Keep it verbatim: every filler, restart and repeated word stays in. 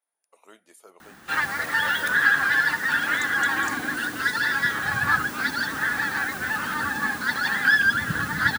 Rue des Fabriques.